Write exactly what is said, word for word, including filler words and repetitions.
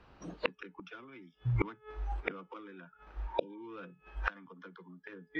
escucharlo y, y bueno, evacuarle la, la duda, estar en contacto con ustedes.